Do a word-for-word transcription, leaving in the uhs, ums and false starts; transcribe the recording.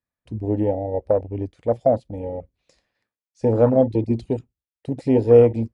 tout brûler, hein, on va pas brûler toute la France, mais euh, c'est vraiment de détruire toutes les règles,